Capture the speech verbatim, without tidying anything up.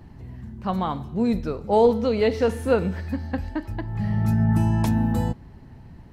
Tamam, buydu, oldu, yaşasın.